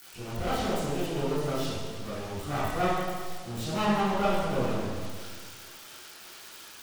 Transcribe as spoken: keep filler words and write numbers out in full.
שמטרה של הצורים של עבודת להשם, ביומך הפעם, ונשמה אמרה מודה לך בעולם.